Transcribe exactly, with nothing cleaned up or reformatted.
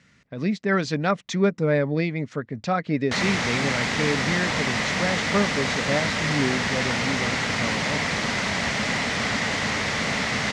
At least there is enough to it that I am leaving for Kentucky this evening, and I came here for the express purpose of asking you whether you want to come home.